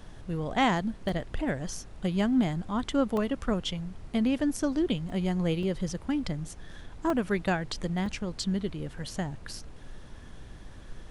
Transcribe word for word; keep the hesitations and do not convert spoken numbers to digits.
We will add that at Paris a young man ought to avoid approaching and even saluting a young lady of his acquaintance, out of regard to the natural timidity of her sex.